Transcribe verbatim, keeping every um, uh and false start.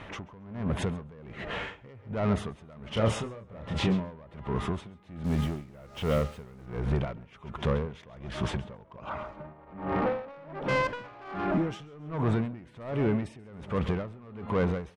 u kome nema crno-belih. E, danas od sedamnaest časova pratit ćemo vaterpolo susret između igrača Crvene zvezde i Radničkog. To je šlagir susret ovog kola. I još mnogo zanimljivih stvari u emisiji Vreme sporta i razonode, koja je zaista